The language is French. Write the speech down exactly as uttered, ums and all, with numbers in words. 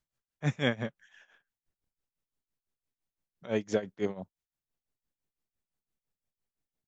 Exactement.